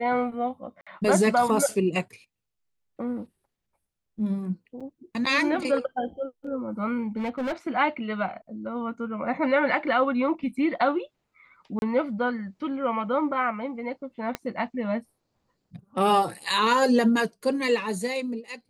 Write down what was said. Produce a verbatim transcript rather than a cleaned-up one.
نعمل نظام خاص بس مزاج بقى خاص في الأكل. ون- مم. أنا عندي ونفضل بقى طول رمضان بناكل نفس الأكل بقى اللي هو طول رمضان. احنا بنعمل أكل أول يوم كتير قوي، ونفضل طول رمضان بقى عمالين بناكل في نفس الأكل بس. آه, آه لما كنا العزايم الأكل